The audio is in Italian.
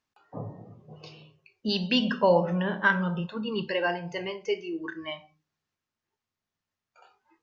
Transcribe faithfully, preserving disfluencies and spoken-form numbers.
I bighorn hanno abitudini prevalentemente diurne.